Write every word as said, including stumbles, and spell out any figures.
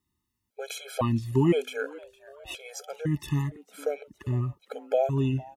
When she finds Voyager, she is under attack from the Cabali